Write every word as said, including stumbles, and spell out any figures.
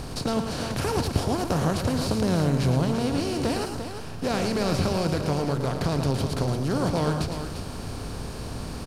So, how was pull out the heartstrings? Something I enjoy, maybe? Dan? Yeah, email us hello at deck the homework dot com. Tell us what's calling your heart.